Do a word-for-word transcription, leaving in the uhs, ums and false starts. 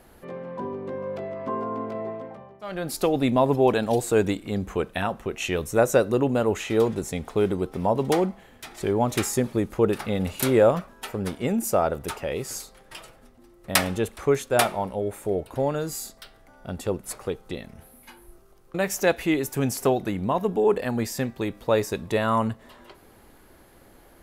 Going to install the motherboard and also the input-output shield. So that's that little metal shield that's included with the motherboard. So we want to simply put it in here from the inside of the case and just push that on all four corners until it's clicked in. The next step here is to install the motherboard, and we simply place it down